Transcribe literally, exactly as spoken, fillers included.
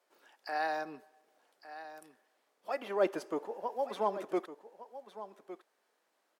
Um, um, why did you write this book? What, what was wrong with the book? What was wrong with the book?